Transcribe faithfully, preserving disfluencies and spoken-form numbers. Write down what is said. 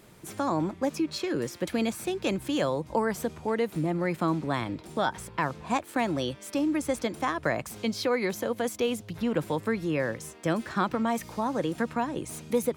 Foam lets you choose between a sink and feel or a supportive memory foam blend. Plus, our pet-friendly, stain-resistant fabrics ensure your sofa stays beautiful for years. Don't compromise quality for price. Visit